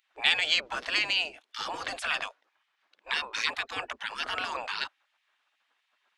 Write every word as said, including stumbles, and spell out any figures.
నేను ఈ బదిలీని ఆమోదించలేదు. నా బ్యాంక్ అకౌంట్ ప్రమాదంలో ఉందా?